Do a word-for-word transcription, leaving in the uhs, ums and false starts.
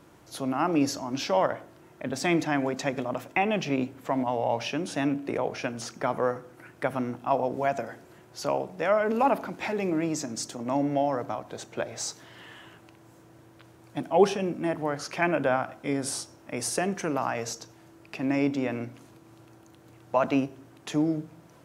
tsunamis on shore. At the same time, we take a lot of energy from our oceans, and the oceans govern, govern our weather. So there are a lot of compelling reasons to know more about this place. And Ocean Networks Canada is a centralized Canadian body to